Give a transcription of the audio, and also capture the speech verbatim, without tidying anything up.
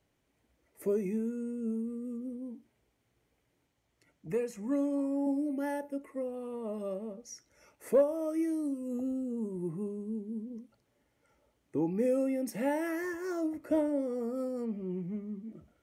for you. There's room at the cross for you. Though millions have come